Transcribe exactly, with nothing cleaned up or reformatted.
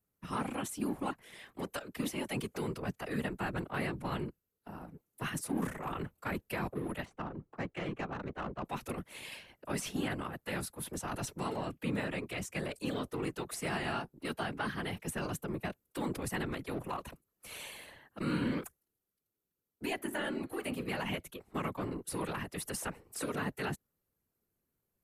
harrasjuhla, mutta kyllä se jotenkin tuntuu, että yhden päivän ajan vaan äh, vähän surraan kaikkea uudestaan, kaikkea ikävää, mitä on tapahtunut. Olisi hienoa, että joskus me saataisiin valoa pimeyden keskelle, ilotulituksia ja jotain vähän ehkä sellaista, mikä tuntuisi enemmän juhlalta. Mm. Vietetään kuitenkin vielä hetki Marokon suurlähetystössä. Suurlähettiläs